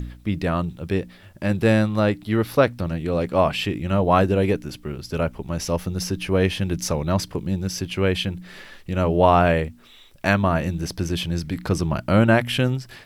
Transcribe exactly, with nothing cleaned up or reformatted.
be down a bit. And then like you reflect on it. You're like, oh shit, you know, why did I get this bruise? Did I put myself in this situation? Did someone else put me in this situation? You know, why am I in this position? Is it because of my own actions?